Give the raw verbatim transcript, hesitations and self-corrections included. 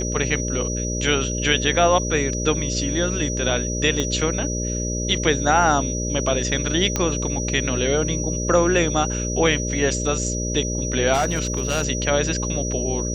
Por ejemplo, yo, yo he llegado a pedir domicilios literal de lechona y pues nada, me parecen ricos, como que no le veo ningún problema, o en fiestas de cumpleaños, cosas así que a veces como por